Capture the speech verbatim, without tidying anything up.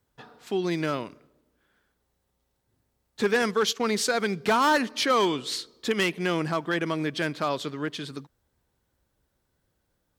fully known. To them, verse twenty-seven, God chose to make known how great among the Gentiles are the riches of the